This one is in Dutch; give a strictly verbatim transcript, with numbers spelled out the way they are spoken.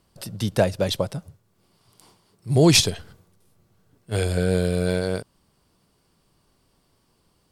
Die tijd bij Sparta? Mooiste? Uh,